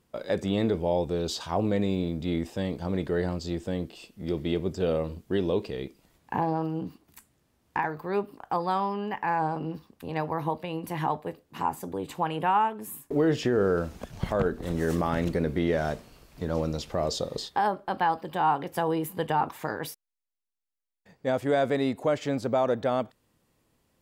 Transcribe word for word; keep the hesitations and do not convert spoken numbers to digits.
At the end of all this, how many do you think, how many greyhounds do you think you'll be able to relocate? Um, our group alone, um, you know, we're hoping to help with possibly twenty dogs. Where's your heart and your mind going to be at, you know, in this process? Uh, about the dog. It's always the dog first. Now, if you have any questions about adopt,